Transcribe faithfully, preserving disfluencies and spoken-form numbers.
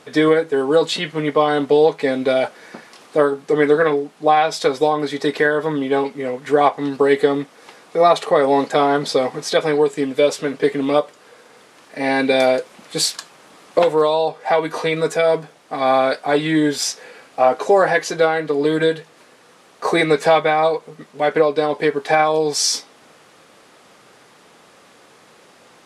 Do it. They're real cheap when you buy in bulk, and uh, they're I mean they're going to last as long as you take care of them. You don't you know drop them, break them. They last quite a long time, so it's definitely worth the investment in picking them up. And uh, just overall, how we clean the tub, uh, I use uh, chlorhexidine diluted. Clean the tub out, wipe it all down with paper towels.